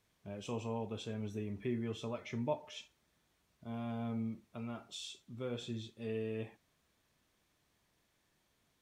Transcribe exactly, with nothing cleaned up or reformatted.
Uh, it's also the same as the Imperial Selection box, um, and that's versus a